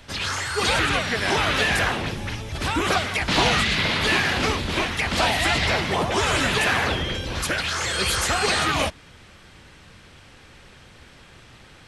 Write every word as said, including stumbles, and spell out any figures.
What you looking at? Get pulled! Get pulled! It's time!